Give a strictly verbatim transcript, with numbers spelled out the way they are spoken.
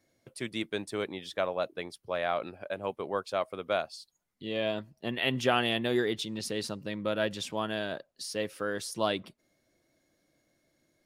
too deep into it, and you just got to let things play out and, and hope it works out for the best. Yeah. And, and Johnny, I know you're itching to say something, but I just want to say first, like,